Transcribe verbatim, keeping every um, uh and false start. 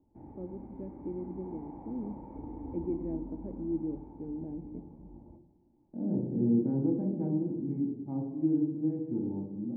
Fazla sıcak gelebilir gerçi ama Ege biraz daha iyi bir opsiyon belki. Evet, e, ben zaten kendim bir tatil yöresinde yaşıyorum aslında.